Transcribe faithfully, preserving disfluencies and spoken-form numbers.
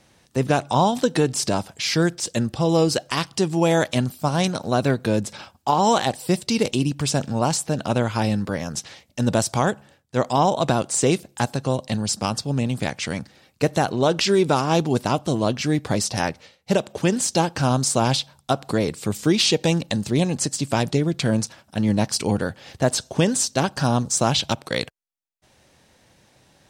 They've got all the good stuff, shirts and polos, activewear, and fine leather goods, all at fifty to eighty percent less than other high-end brands. And the best part? They're all about safe, ethical, and responsible manufacturing. Get that luxury vibe without the luxury price tag. Hit up quince.com slash upgrade for free shipping and three sixty-five day returns on your next order. That's quince.com slash upgrade.